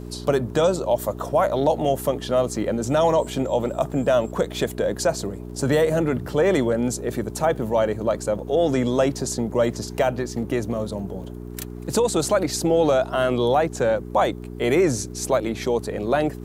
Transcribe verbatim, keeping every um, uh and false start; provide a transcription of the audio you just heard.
but it does offer quite a lot more functionality, and there's now an option of an up and down quick shifter accessory. So the eight hundred clearly wins if you're the type of rider who likes to have all the latest and greatest gadgets and gizmos on board. It's also a slightly smaller and lighter bike. It is slightly shorter in length,